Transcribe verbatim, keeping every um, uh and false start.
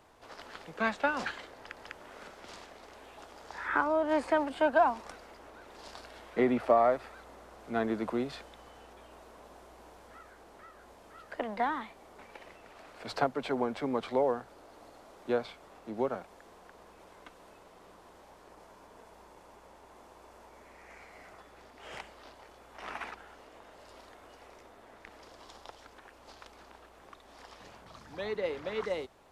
You passed out. How low does temperature go? eighty-five, ninety degrees. You could have died. If his temperature went too much lower, yes, he would have. Mayday, mayday.